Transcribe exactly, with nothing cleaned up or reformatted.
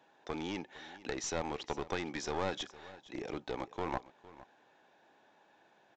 الوطنيين ليس مرتبطين بزواج ليرد ماكرون